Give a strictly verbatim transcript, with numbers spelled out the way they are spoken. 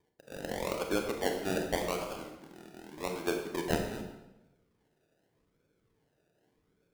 Ada sekelompok orang yang bilang tidak diperlukan.